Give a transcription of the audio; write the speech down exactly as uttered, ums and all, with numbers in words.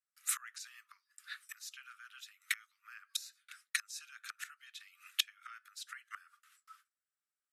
For example, instead of editing Google Maps, consider contributing to OpenStreetMap.